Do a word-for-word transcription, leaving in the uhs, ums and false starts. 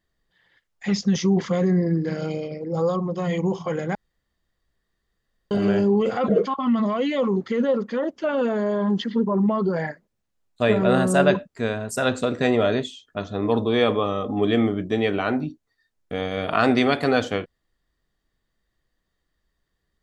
بحيث نشوف هل ال- الالارم ده هيروح ولا لا. تمام. وقبل طبعا ما نغير وكده الكارتة، آه، نشوف البرمجة يعني. ف طيب انا هسالك هسالك سؤال تاني معلش، عشان برضو ايه ابقى ملم بالدنيا اللي عندي. آه، عندي مكنه